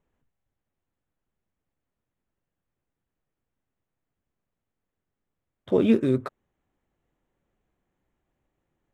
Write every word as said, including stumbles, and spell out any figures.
という